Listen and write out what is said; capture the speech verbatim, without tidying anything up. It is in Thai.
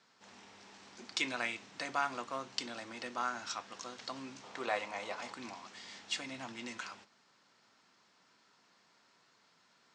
กินอะไรได้บ้างแล้วก็กินอะไรไม่ได้บ้างครับแล้วก็ต้องดูแลยังไงอยากให้คุณหมอช่วยแนะนำนิดนึงครับ